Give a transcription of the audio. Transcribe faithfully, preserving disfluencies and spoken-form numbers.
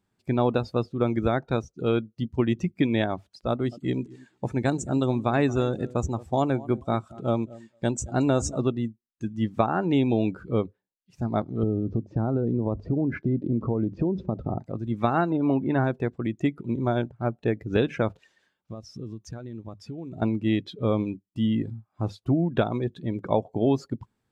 genau das, was du dann gesagt hast, äh, die Politik genervt, dadurch eben auf eine ganz andere Weise etwas nach vorne gebracht, ähm, ganz anders, also die, die Wahrnehmung, äh, ich sag mal, äh, soziale Innovation steht im Koalitionsvertrag, also die Wahrnehmung innerhalb der Politik und innerhalb der Gesellschaft, was äh, soziale Innovation angeht, ähm, die hast du damit eben auch groß geprägt.